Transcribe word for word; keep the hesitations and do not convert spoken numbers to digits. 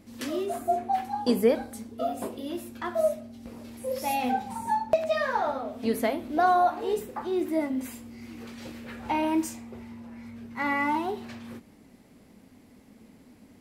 Is. Is it? Is is upstairs. You say? No, it isn't. And I